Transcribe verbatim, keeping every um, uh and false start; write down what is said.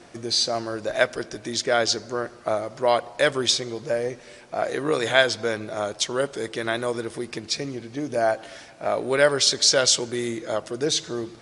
this summer, the effort that these guys have br uh, brought every single day, uh, it really has been uh, terrific. And I know that if we continue to do that, uh, whatever success will be uh, for this group